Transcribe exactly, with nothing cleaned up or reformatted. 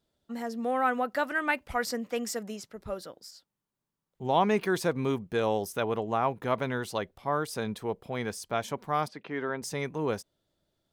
has more on what Governor Mike Parson thinks of these proposals. Lawmakers have moved bills that would allow governors like Parson to appoint a special prosecutor in Saint Louis